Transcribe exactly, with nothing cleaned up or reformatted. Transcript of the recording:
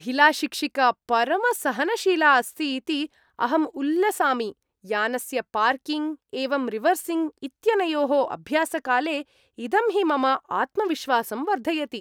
महिलाशिक्षिका परमसहनशीला अस्ति इति अहम् उल्लसामि, यानस्य पार्किङ्ग् एवं रिवर्सिङ्ग् इत्यनयोः अभ्यासकाले इदं हि मम आत्मविश्वासं वर्धयति।